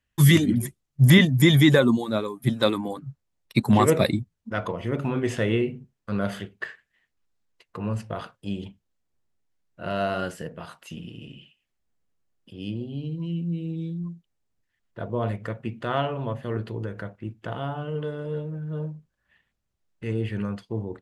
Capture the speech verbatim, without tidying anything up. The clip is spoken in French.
Ville, ville, ville, ville dans le monde alors. Ville dans le monde. Qui Je commence vais, par I. d'accord, je vais quand même essayer en Afrique. Tu commences par I. Euh, c'est parti. I. D'abord les capitales. On va faire le tour des capitales. Et je n'en trouve